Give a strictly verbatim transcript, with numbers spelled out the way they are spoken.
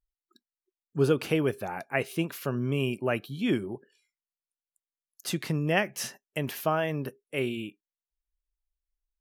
was okay with that. I think for me, like you, to connect and find a